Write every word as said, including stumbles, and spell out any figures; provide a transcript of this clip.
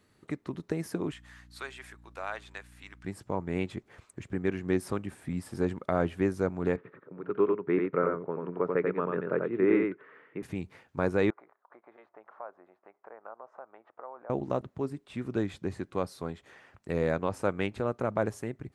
porque tudo tem seus, suas dificuldades, né? Filho, principalmente. Os primeiros meses são difíceis. Às, às vezes a mulher fica com muita dor no peito, pra, quando não consegue amamentar direito. Enfim, mas aí o que, o que a gente tem que fazer? A gente tem que treinar a nossa mente para olhar o lado positivo das, das situações. É, a nossa mente, ela trabalha sempre